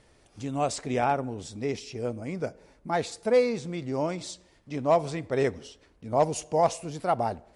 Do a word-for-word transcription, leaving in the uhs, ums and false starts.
de nós criarmos neste ano ainda mais três milhões de novos empregos, de novos postos de trabalho.